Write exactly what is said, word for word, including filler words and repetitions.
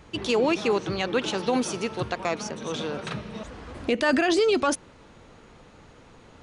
Охи, вот у меня дочь сейчас дома сидит, вот такая вся тоже. Это ограждение поставлено